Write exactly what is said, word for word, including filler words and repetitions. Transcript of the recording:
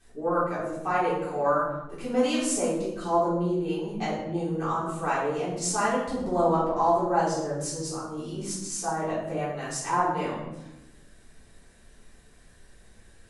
work of the Fighting Corps, the Committee of Safety called a meeting at noon on Friday and decided to blow up all the residences on the east side of Van Ness Avenue.